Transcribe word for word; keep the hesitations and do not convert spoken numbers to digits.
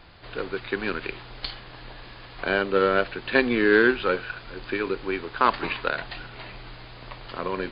of the community. And uh, after ten years, I, I feel that we've accomplished that. Not only